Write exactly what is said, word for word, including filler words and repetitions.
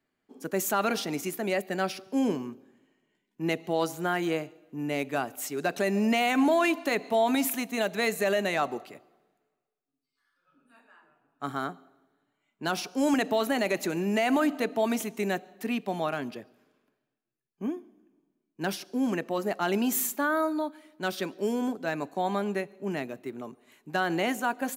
za taj savršeni sistem jeste naš um, ne poznaje negaciju. Dakle, nemojte pomisliti na dve zelene jabuke. Aha. Naš um ne poznaje negaciju. Nemojte pomisliti na tri pomoranđe. Hm? Naš um ne poznaje, ali mi stalno našem umu dajemo komande u negativnom. Da ne zakasni